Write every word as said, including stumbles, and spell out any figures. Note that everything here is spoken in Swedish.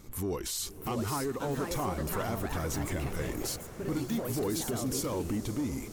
Voice. I'm hired all the time for advertising campaigns, but a deep voice doesn't sell B two B.